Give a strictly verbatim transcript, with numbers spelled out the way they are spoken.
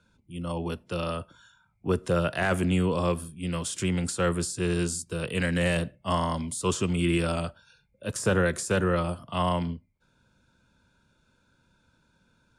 you know, with the with the avenue of, you know, streaming services, the internet, um, social media, et cetera, et cetera. Um,